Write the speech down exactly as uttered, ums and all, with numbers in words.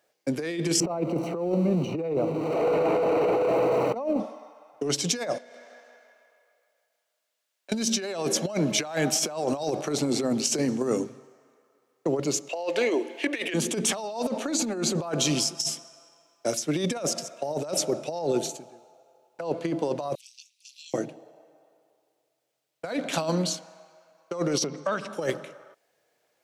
and they decide to throw him in jail. Well, goes to jail. In this jail, it's one giant cell, and all the prisoners are in the same room. So what does Paul do? He begins to tell all the prisoners about Jesus. That's what he does, because Paul, that's what Paul lives to do. Tell people about the Lord. Night comes, so does an earthquake.